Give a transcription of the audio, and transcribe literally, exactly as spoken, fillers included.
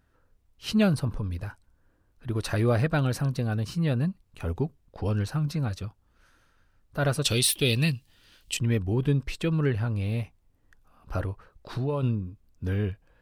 희년 선포입니다. 그리고 자유와 해방을 상징하는 희년은 결국 구원을 상징하죠. 따라서 저희 수도에는 주님의 모든 피조물을 향해 바로 구원을